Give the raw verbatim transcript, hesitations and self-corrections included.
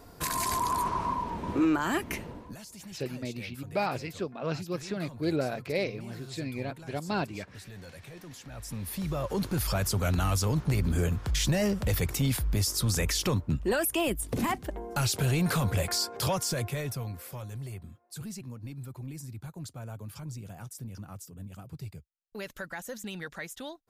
Mac? Di medici di base, insomma la situazione è quella che è, una situazione gra- drammatica. Es lindert Erkältungsschmerzen, Fieber und befreit sogar Nase und Nebenhöhlen. Schnell, effektiv, bis zu sechs Stunden. Los geht's! Hep! Aspirin Komplex. Trotz Erkältung voll im Leben. Zu Risiken und Nebenwirkungen lesen Sie die Packungsbeilage und fragen Sie Ihre Ärztin, Ihren Arzt oder in Ihrer Apotheke. With Progressive's Name Your Price tool,